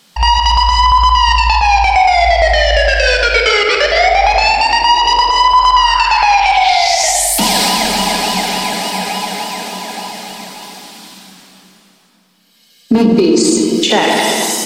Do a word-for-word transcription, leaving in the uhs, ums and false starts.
Mid bass check.